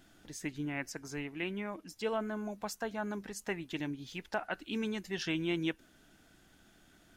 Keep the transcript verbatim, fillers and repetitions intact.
Присоединяется к заявлению, сделанному Постоянным представителем Египта от имени Движения неприсоединения.